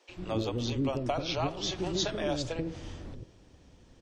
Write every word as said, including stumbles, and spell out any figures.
Nós vamos implantar já no segundo semestre.